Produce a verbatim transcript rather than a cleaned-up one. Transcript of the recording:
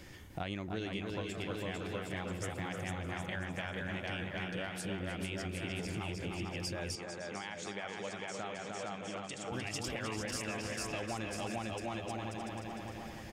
Uh, you know, really uh, getting really close to their family, their family, their family, family. Now, Aaron Babbitt and Nadine, they're absolutely amazing. Amazing how the media says. You know, Ashley Babbitt wasn't some, some, you know, disorganized terrorist that wanted, wanted, wanted, wanted.